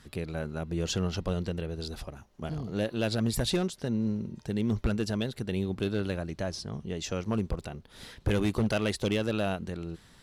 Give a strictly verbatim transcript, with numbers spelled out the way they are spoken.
que la, la millor no se pot entendre bé des de fora. Bueno, mm. le, les administracions ten, tenim uns plantejaments que tenim que complir les legalitats, no? I això és molt important. Però vull contar la història de la, del,